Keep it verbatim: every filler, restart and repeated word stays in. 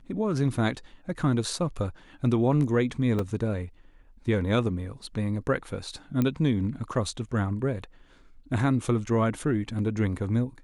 It was, in fact, a kind of supper, and the one great meal of the day, the only other meals being a breakfast, and at noon a crust of brown bread, a handful of dried fruit, and a drink of milk.